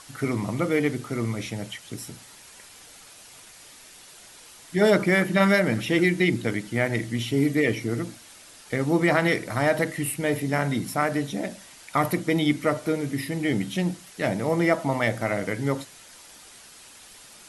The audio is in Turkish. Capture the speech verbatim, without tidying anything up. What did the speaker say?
Kırılmam da böyle bir kırılma işin açıkçası. Yok yok, köye falan vermedim. Şehirdeyim tabii ki. Yani bir şehirde yaşıyorum. E, bu bir hani hayata küsme falan değil. Sadece artık beni yıprattığını düşündüğüm için yani onu yapmamaya karar verdim. Yoksa